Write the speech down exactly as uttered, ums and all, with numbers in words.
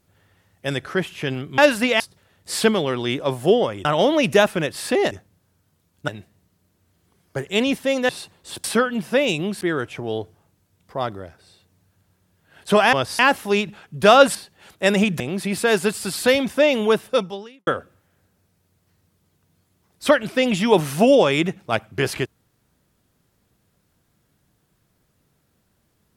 And the Christian, as the similarly, avoid not only definite sin, but anything that's certain things, spiritual progress. So as an athlete does, and he things, he says it's the same thing with a believer. Certain things you avoid, like biscuits,